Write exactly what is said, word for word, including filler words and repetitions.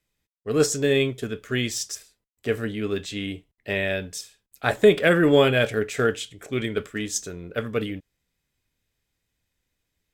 We're listening to the priest give her eulogy, and I think everyone at her church, including the priest and everybody who